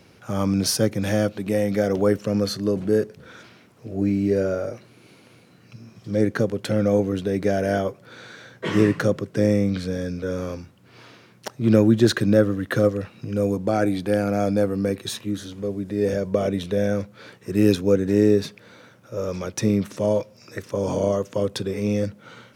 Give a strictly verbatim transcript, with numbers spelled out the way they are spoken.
Um, in the second half, the game got away from us a little bit. We uh, made a couple turnovers. They got out, did a couple things, and, um, you know, we just could never recover. You know, with bodies down, I'll never make excuses, but we did have bodies down. It is what it is. Uh, my team fought. They fought hard, fought to the end.